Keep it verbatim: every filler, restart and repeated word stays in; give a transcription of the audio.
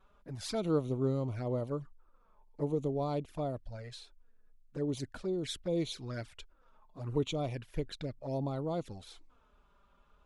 In the center of the room, however, over the wide fireplace, there was a clear space left on which I had fixed up all my rifles.